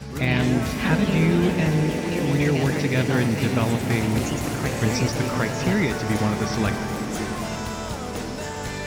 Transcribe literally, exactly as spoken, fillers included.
And how did you and Weir work together in developing, for instance, the criteria to be one of the select